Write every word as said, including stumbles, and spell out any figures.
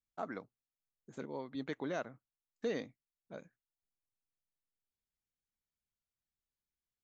Hablo. Es algo bien peculiar. Sí. Ah,